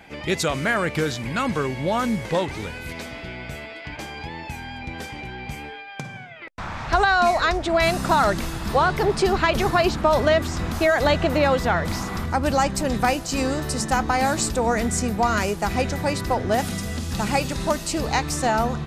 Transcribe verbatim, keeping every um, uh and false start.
It's America's number one boat lift. Hello, I'm Joanne Clark. Welcome to Hydro Hoist Boat Lifts here at Lake of the Ozarks. I would like to invite you to stop by our store and see why the Hydro Hoist Boat Lift, the Hydro Port two X L,